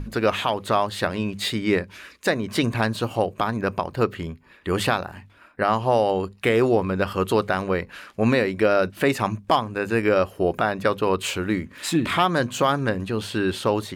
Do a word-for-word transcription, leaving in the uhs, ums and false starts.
这个号召响应企业，在你进摊之后把你的保特瓶留下来，然后给我们的合作单位。我们有一个非常棒的这个伙伴叫做池绿，是他们专门就是收集